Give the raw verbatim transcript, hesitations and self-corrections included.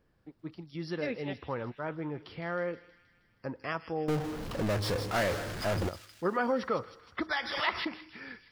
We can use it at any point. I'm grabbing a carrot, an apple, and that's it. Alright, I have enough. Where'd my horse go? Come back, come back!